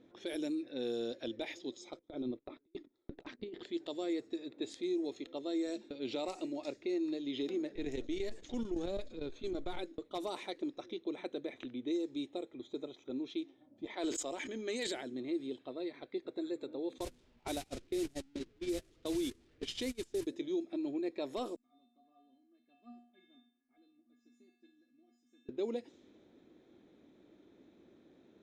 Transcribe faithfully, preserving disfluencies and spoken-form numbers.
فعلا البحث وتستحق فعلا التحقيق التحقيق في قضايا التسفير وفي قضايا جرائم وأركان لجريمة إرهابية كلها فيما بعد قضاء حاكم التحقيق ولا حتى باحث البداية بترك الأستاذ راشد الغنوشي في حالة صراح، مما يجعل من هذه القضايا حقيقة لا تتوفر على أركانها المادية قوية. الشيء الثابت اليوم أن هناك ضغط على القضاء وهناك ضغط أيضا على المؤسسات مؤسسات الدولة